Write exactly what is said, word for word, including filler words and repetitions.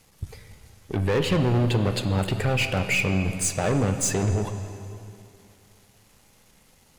Welcher berühmte Mathematiker starb schon mit zwei mal zehn hoch